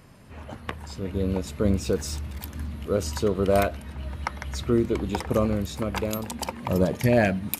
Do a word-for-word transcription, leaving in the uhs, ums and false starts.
So again, the spring sits, rests over that screw that we just put on there and snug down, or that tab.